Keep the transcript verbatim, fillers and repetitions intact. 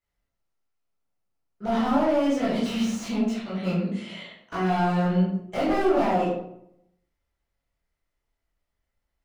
The holidays are an interesting time. Um, in a way